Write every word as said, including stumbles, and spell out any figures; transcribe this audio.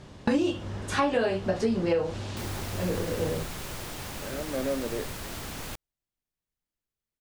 เฮ้ยใช่เลยแบบเจ้าหญิงเวลเออเออเออ